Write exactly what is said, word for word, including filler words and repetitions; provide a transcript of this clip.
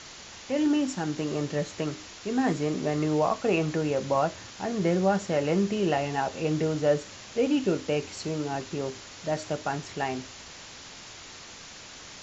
Tell me something interesting. Imagine when you walked into a bar and there was a lengthy line of individuals ready to take swing at you. That's the punchline.